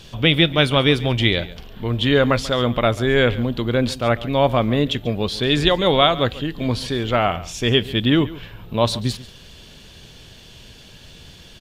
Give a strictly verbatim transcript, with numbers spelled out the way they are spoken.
Bem-vindo mais uma vez, bom dia. Bom dia, Marcelo, é um prazer muito grande estar aqui novamente com vocês. E ao meu lado aqui, como você já se referiu, nosso vice